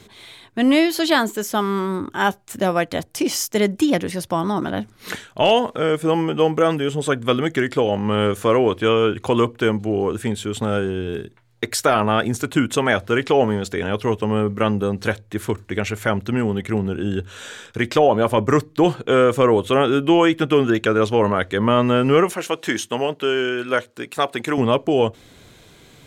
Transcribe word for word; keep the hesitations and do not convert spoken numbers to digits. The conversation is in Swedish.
Men nu så känns det som att det har varit rätt tyst. Är det det du ska spana om, eller? Ja, för de, de brände ju som sagt väldigt mycket reklam förra året. Jag kollade upp det på, det finns ju såna här externa institut som mäter reklaminvesteringar. Jag tror att de brände en trettio, fyrtio, kanske femtio miljoner kronor i reklam, i alla fall brutto förra året. Så då gick det inte att undvika deras varumärke. Men nu har det faktiskt varit tyst. De har inte lagt knappt en krona på